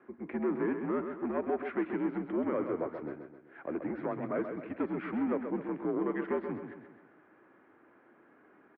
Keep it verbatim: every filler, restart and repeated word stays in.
Kinder seltener und haben oft schwächere Symptome als Erwachsene. Allerdings waren die meisten Kitas und Schulen aufgrund von Corona geschlossen.